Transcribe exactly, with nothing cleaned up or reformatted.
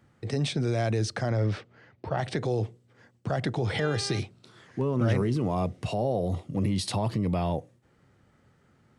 Attention to that is kind of practical, practical heresy. Well, and right? There's a reason why Paul, when he's talking about